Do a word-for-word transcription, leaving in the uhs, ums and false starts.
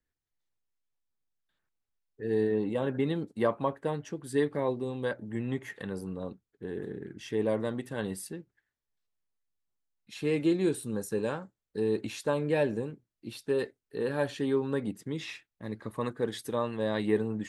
Ee, yani benim yapmaktan çok zevk aldığım ve günlük en azından e, şeylerden bir tanesi. Şeye geliyorsun mesela, e, işten geldin, işte e, her şey yoluna gitmiş. Hani kafanı karıştıran veya yarını